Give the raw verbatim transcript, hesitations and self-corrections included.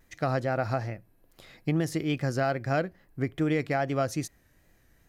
कहा जा रहा है। इनमें से एक हज़ार घर विक्टोरिया के आदिवासी